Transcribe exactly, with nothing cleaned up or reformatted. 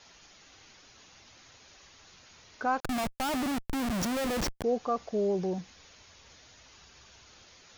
как на фабрике делать кока колу.